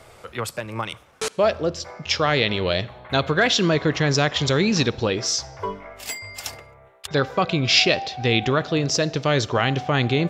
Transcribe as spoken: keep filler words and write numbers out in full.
you're spending money. But let's try anyway. Now, progression microtransactions are easy to place. They're fucking shit. They directly incentivize grindifying gameplay